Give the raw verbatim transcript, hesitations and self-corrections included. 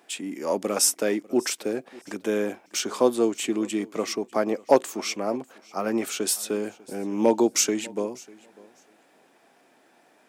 Ci obraz tej uczty, gdy przychodzą ci ludzie i proszą, Panie, otwórz nam, ale nie wszyscy mogą przyjść, bo